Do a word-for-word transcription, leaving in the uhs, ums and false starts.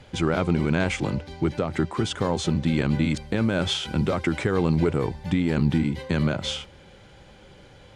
Avenue in Ashland with Doctor Chris Carlson, D M D, M S, and Doctor Carolyn Whitto, D M D, M S.